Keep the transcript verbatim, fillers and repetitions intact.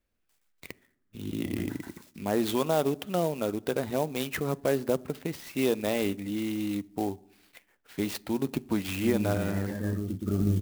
E... Mas o Naruto não, o Naruto era realmente o rapaz da profecia, né? Ele, pô, fez tudo o que podia na...